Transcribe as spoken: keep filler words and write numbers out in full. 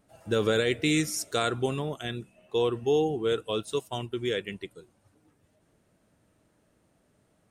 The varieties Carbono and Corbeau were also found to be identical.